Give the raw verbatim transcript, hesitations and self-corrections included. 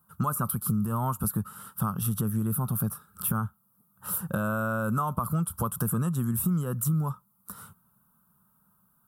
Moi, c'est un truc qui me dérange parce que, enfin, j'ai déjà vu Elephant en fait, tu vois. Euh, non, par contre, pour être tout à fait honnête, j'ai vu le film il y a dix mois.